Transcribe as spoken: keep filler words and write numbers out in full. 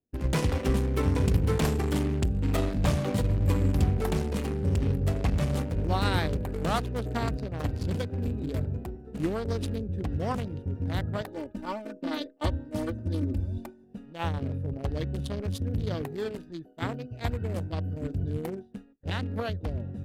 Live across Wisconsin on Civic Media, you're listening to Mornings with Pat Kreitlow, powered by Up North News. Now, from our Lake Minnesota studio, here is the founding editor of Up North News, Pat Kreitlow.